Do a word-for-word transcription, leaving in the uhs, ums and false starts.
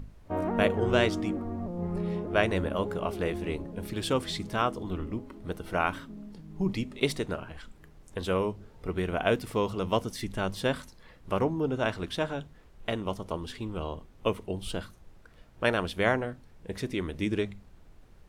Bij Onwijs Diep. Wij nemen elke aflevering een filosofisch citaat onder de loep met de vraag: hoe diep is dit nou eigenlijk? En zo proberen we uit te vogelen wat het citaat zegt, waarom we het eigenlijk zeggen en wat dat dan misschien wel over ons zegt. Mijn naam is Werner en ik zit hier met Diederik.